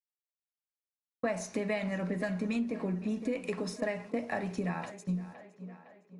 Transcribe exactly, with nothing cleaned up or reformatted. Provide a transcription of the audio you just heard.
Queste vennero pesantemente colpite e costrette a ritirarsi.